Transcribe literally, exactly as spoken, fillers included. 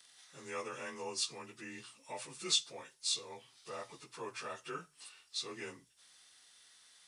and the other angle is going to be off of this point. So back with the protractor. So again,